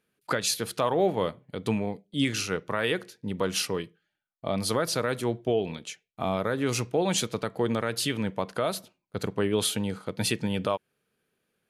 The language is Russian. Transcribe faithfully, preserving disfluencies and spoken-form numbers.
В качестве второго, я думаю, их же проект небольшой называется «Радио Полночь». А «Радио же Полночь» — это такой нарративный подкаст, который появился у них относительно недавно.